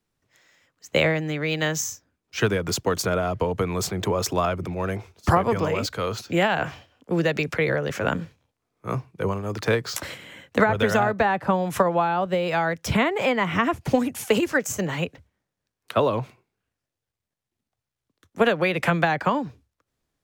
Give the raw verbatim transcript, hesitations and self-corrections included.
was there in the arenas. Sure, they had the Sportsnet app open, listening to us live in the morning. Probably on the West Coast. Yeah, would that be pretty early for them? Well, they want to know the takes. The Raptors are back home for a while. They are ten and a half point favorites tonight. Hello. What a way to come back home.